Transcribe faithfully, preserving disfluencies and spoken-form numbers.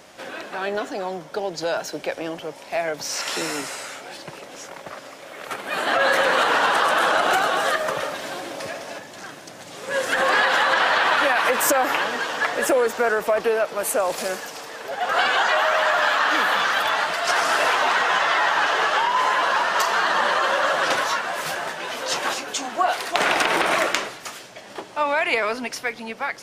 I mean, nothing on God's earth would get me onto a pair of skis. Yeah, it's, uh, it's always better if I do that myself, yeah. Alrighty, I wasn't expecting you back.